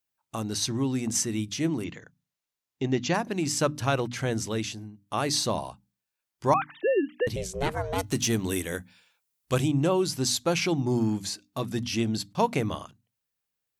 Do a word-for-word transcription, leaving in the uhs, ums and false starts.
on the Cerulean City gym leader. In the Japanese subtitled translation I saw, Brock says that he's never met the gym leader, but he knows the special moves of the gym's Pokemon.